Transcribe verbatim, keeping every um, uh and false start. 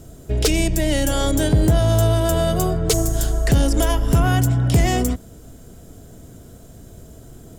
Keep it on the low, 'cause my heart can't